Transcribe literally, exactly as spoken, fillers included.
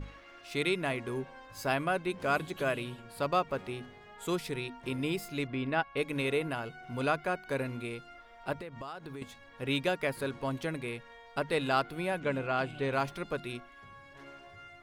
ਸ਼੍ਰੀ Naidu, Saeima ਦੀ ਕਾਰਜਕਾਰੀ ਸਭਾਪਤੀ Sushri Inese Libina Egnere ਨਾਲ ਮੁਲਾਕਾਤ ਕਰਨਗੇ ਅਤੇ ਬਾਅਦ ਵਿੱਚ ਰੀਗਾ ਕੈਸਲ ਪਹੁੰਚਣਗੇ ਅਤੇ ਲਾਤਵੀਆ ਗਣਰਾਜ ਦੇ ਰਾਸ਼ਟਰਪਤੀ